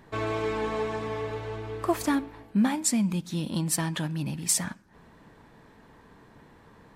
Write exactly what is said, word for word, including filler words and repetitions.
گفتم من زندگی این زن را می نویسم.